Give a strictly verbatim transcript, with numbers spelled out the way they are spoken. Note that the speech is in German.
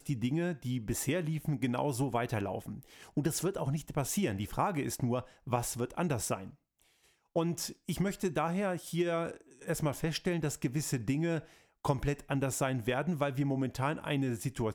die Dinge, die bisher liefen, genauso weiterlaufen. Und das wird auch nicht passieren. Die Frage ist nur, was wird anders sein? Und ich möchte daher hier erstmal feststellen, dass gewisse Dinge komplett anders sein werden, weil wir momentan eine Situation